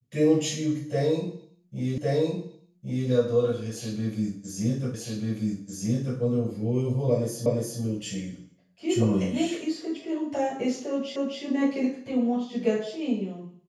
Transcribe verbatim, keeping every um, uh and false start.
Tem um tio que tem, e ele tem, e ele adora receber visita, receber visita. Quando eu vou, eu vou lá nesse, nesse meu tio, Que tio bo é nem Luiz. isso que eu ia te perguntar, esse teu tio tio não é aquele que tem um monte de gatinho?